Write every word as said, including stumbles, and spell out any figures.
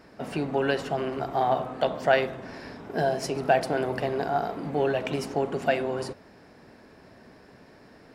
A few bowlers from uh, top five, uh, six batsmen who can uh, bowl at least four to five overs.